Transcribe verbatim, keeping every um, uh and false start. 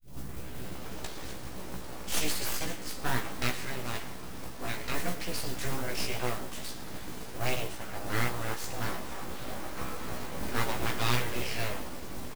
There's a certain spot in her life where every piece of jewelry she owns, waiting for her long lost love, Mother Madame Bijou.